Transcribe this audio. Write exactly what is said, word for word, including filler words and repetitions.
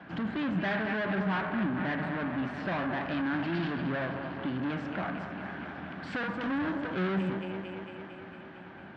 To face that is what is happening. That is what we saw, the energy with your previous cards. So truth is